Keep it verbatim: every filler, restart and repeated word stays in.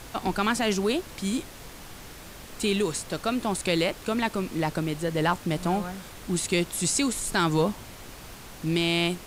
On commence à jouer, puis t'es lousse. T'as comme ton squelette, comme la, com la comédia de l'art, mettons, ouais. où ce que tu sais où tu t'en vas, mais